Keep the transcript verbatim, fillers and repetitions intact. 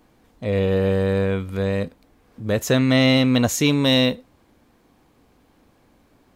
ובעצם מנסים